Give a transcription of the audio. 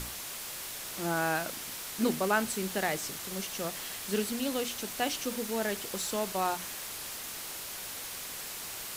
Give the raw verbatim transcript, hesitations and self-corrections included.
ну, балансу інтересів. Тому що зрозуміло, що те, що говорить особа